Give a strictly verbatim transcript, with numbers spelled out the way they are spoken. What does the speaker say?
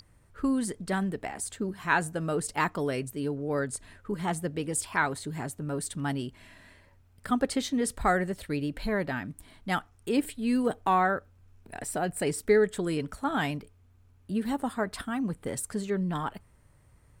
who's done the best, who has the most accolades, the awards, who has the biggest house, who has the most money. Competition is part of the three D paradigm. Now, if you are, so I'd say, spiritually inclined, you have a hard time with this because you're not